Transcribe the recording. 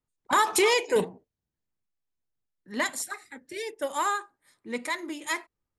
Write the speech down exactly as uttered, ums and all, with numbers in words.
اه تيتو. لا صح، تيتو اه، اللي كان بيقتل